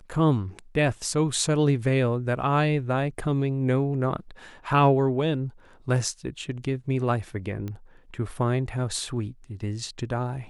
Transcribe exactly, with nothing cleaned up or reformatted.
Come, death so subtly veiled that I thy coming know not how or when, lest it should give me life again, to find how sweet it is to die.